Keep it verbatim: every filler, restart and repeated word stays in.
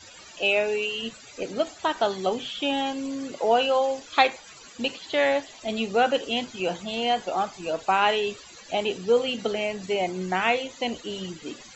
airy. It looks like a lotion, oil type mixture, and you rub it into your hands or onto your body, and it really blends in nice and easy.